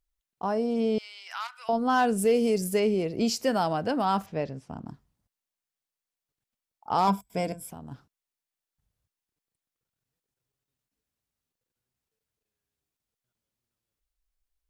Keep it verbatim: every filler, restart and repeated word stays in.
Ay abi onlar zehir zehir. İçtin ama değil mi? Aferin sana. Aferin sana.